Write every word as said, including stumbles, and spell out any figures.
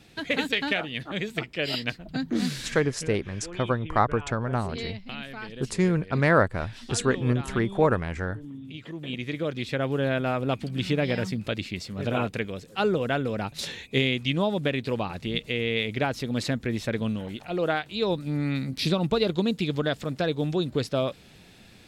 Questo è carino, questo è carino. Straight of statements covering proper terminology. The tune America is written in three-quarter measure. I crumiri, ti ricordi? C'era pure la, la pubblicità che era simpaticissima, tra le altre cose. Allora, allora, eh, di nuovo ben ritrovati e eh, grazie come sempre di stare con noi. Allora, io mh, ci sono un po' di argomenti che vorrei affrontare con voi in questa